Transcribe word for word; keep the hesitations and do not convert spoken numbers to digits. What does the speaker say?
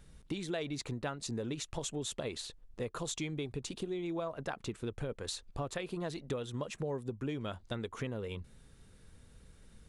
These ladies can dance in the least possible space, their costume being particularly well adapted for the purpose, partaking as it does much more of the bloomer than the crinoline.